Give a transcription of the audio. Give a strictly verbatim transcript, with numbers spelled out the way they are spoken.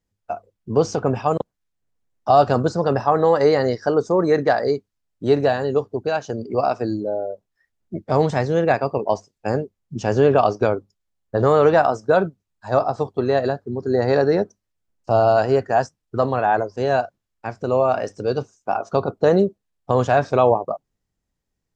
بص كان بيحاول اه كان بص هو كان بيحاول ان هو ايه يعني يخلي ثور يرجع ايه، يرجع يعني لاخته كده عشان يوقف ال... هو مش عايزينه يرجع كوكب الاصل، فاهم؟ مش عايزينه يرجع اسجارد، لان هو لو رجع اسجارد هيوقف اخته اللي هي الهه الموت اللي هي هيلا ديت. فهي كانت عايزه تدمر العالم، فهي عرفت اللي هو استبعده في في كوكب تاني، هو مش عارف يروح بقى.